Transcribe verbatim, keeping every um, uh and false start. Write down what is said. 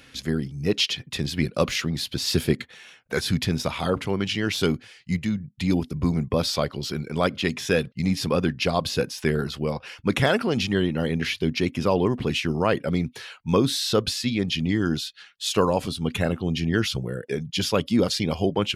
It's very niched. It tends to be an upstream specific. That's who tends to hire petroleum engineers. So you do deal with the boom and bust cycles. And, and like Jake said, you need some other job sets there as well. Mechanical engineering in our industry, though, Jake, is all over the place. You're right. I mean, most subsea engineers start off as a mechanical engineer somewhere. And just like you, I've seen a whole bunch